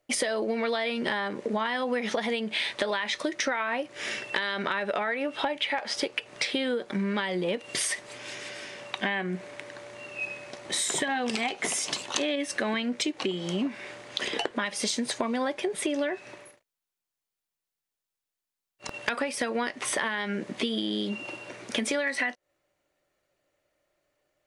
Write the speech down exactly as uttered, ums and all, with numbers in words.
So when we're letting, um, while we're letting the lash glue dry, um, I've already applied chapstick to my lips. Um, so next is going to be my Physicians Formula Concealer. Okay, so once um, the concealer has had